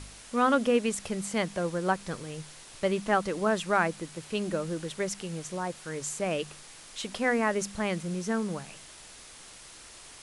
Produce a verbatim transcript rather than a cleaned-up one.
Ronald gave his consent, though reluctantly, but he felt it was right that the Fingo, who was risking his life for his sake, should carry out his plans in his own way.